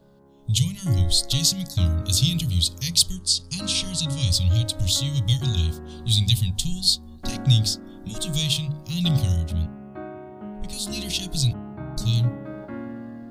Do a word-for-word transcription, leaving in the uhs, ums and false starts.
Join our host, Jason McLaren, as he interviews experts and shares advice on how to pursue a better life using different tools, techniques, motivation, and encouragement. Because leadership is an climb,